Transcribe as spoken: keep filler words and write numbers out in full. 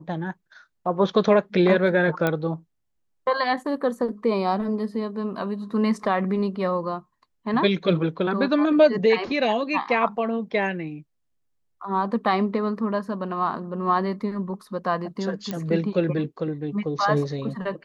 है ना। आप उसको थोड़ा क्लियर वगैरह अच्छा, कर दो। चल ऐसे कर सकते हैं यार हम, जैसे अब अभी तो तूने स्टार्ट भी नहीं किया होगा, है ना। बिल्कुल बिल्कुल, तो अभी तो मैं बस जैसे देख टाइम, ही रहा हूँ कि क्या पढूं क्या नहीं। हाँ तो टाइम टेबल थोड़ा सा बनवा बनवा देती हूँ, बुक्स बता देती अच्छा हूँ अच्छा, किसकी ठीक बिल्कुल है। बिल्कुल मेरे बिल्कुल, पास सही सही कुछ है। रख